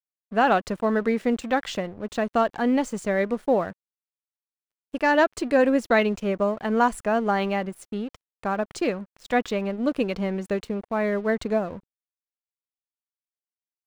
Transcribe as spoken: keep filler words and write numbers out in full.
That ought to form a brief introduction, which I thought unnecessary before." He got up to go to his writing table, and Laska, lying at his feet, got up too, stretching and looking at him as though to inquire where to go.